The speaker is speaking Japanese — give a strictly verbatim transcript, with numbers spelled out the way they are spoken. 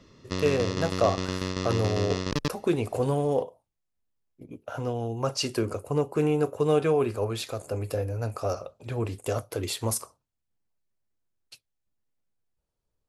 で、なんか、あの、特にこの、あの、町というか、この国のこの料理が美味しかったみたいな、なんか、料理ってあったりしますか？